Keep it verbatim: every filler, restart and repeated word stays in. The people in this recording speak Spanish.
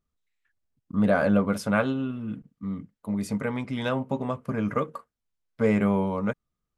Mira, en lo personal, mm, como que siempre me he inclinado un poco más por el rock, pero no es